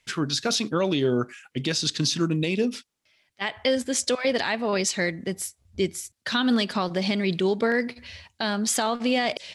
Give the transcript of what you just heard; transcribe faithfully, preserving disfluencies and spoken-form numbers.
we were discussing earlier, I guess, is considered a native? That is the story that I've always heard. It's It's commonly called the Henry Dulberg um, salvia.